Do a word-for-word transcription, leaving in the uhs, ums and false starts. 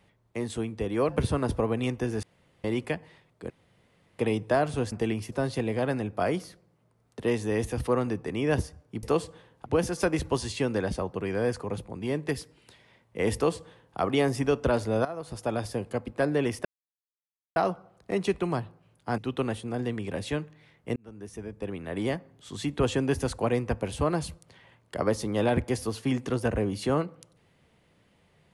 en su interior personas provenientes de América que acreditar su ante la instancia legal en el país. Tres de estas fueron detenidas y dos puestas a disposición de las autoridades correspondientes. Estos habrían sido trasladados hasta la capital del estado, en Chetumal, al Instituto Nacional de Migración, en donde se determinaría su situación de estas cuarenta personas. Cabe señalar que estos filtros de revisión